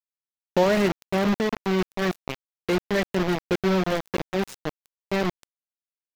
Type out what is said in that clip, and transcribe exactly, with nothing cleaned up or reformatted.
For example, in Turkey, they recommend video recognition cameras